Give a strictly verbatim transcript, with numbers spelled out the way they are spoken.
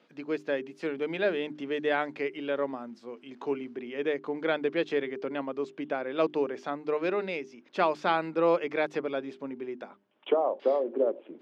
di questa edizione duemilaventi vede anche il romanzo Il Colibrì, ed è con grande piacere che torniamo ad ospitare l'autore Sandro Veronesi. Ciao Sandro e grazie per la disponibilità. Ciao, ciao e grazie.